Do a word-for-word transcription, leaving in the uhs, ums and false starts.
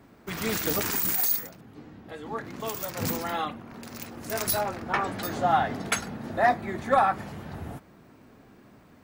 Reduced to hook the Acura. Has a working load limit of around seven thousand pounds per side. Back to your truck.